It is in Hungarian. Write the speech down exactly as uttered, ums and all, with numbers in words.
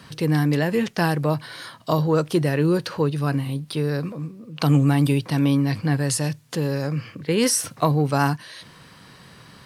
történelmi levéltárba, ahol kiderült, hogy van egy tanulmánygyűjteménynek nevezett rész, ahová